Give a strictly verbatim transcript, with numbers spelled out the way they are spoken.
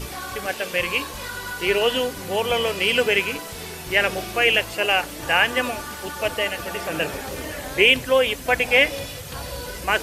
మట్టం పెరిగి ఈరోజు బోర్లలో నీళ్లు పెరిగి ఇలా ముప్పై లక్షల ధాన్యము ఉత్పత్తి అయినటువంటి సందర్భం. దీంట్లో ఇప్పటికే